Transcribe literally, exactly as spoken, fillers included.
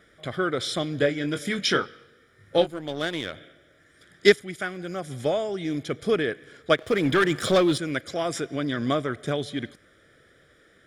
to hurt us someday in the future, over millennia. If we found enough volume to put it, like putting dirty clothes in the closet when your mother tells you to